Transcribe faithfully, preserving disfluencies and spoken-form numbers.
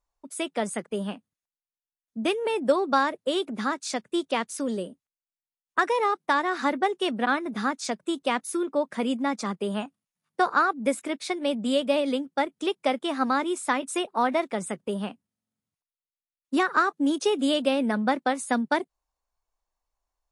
से कर सकते हैं। दिन में दो बार एक धात शक्ति कैप्सूल लें। अगर आप तारा हर्बल के ब्रांड धात शक्ति कैप्सूल को खरीदना चाहते हैं तो आप डिस्क्रिप्शन में दिए गए लिंक पर क्लिक करके हमारी साइट से ऑर्डर कर सकते हैं या आप नीचे दिए गए नंबर पर संपर्क